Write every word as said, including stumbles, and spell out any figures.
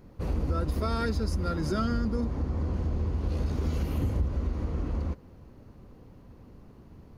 Mudar de faixa, sinalizando.